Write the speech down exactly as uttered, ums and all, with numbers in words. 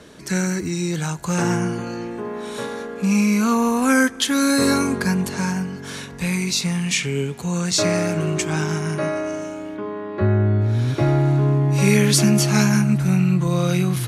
的医疗馆，你偶尔这样感叹，被现实裹挟轮转，一日三餐奔波又